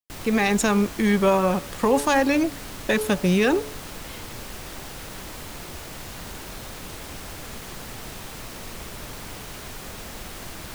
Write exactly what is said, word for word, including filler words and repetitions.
gemeinsam über Profiling referieren.